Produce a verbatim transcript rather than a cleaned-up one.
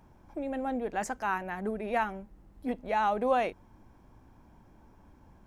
พรุ่งนี้มันวันหยุดราชการนะดูดิยังหยุดยาวด้วย